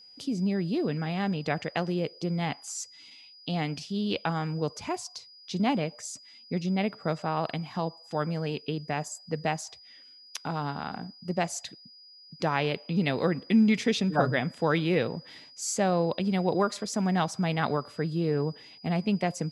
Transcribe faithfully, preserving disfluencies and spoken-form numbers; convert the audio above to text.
he's near you in Miami, Doctor Elliot Dinetz, and he um, will test genetics, your genetic profile, and help formulate a best, the best, uh, the best diet, you know, or nutrition yeah. program for you. So, you know, what works for someone else might not work for you. And I think that's important.